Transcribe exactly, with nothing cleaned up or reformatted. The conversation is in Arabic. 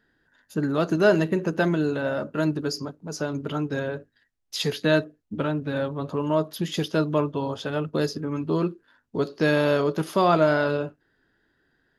في الوقت ده انك انت تعمل آه، براند باسمك، مثلا براند آه، تيشيرتات، براند آه، بنطلونات. في التيشيرتات برضه شغال كويس اليومين دول، وت... وترفعه على